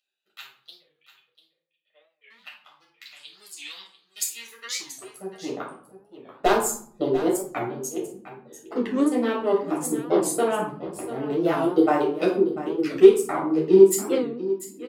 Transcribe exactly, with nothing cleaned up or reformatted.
Ein Museum, das diese Geschichte verklärt. Das nennen wir es Amnesty. Kultursenator Carsten Oster, der eine Jahr bei den öffentlichen Gesprächsabenden initiiert.